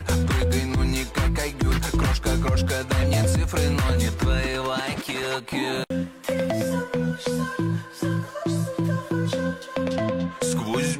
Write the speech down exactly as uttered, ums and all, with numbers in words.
Прыгай, ну не как айгуль. Крошка, крошка, дай мне цифры, но не твои лайки. Сквозь